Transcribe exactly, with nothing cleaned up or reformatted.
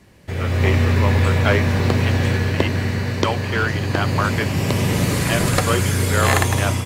Locations levels are tight, continue to see no carry in that market. And for brakes, we are looking at